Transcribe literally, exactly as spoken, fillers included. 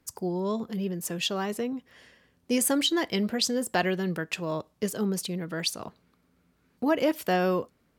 school, and even socializing, the assumption that in-person is better than virtual is almost universal. What if, though,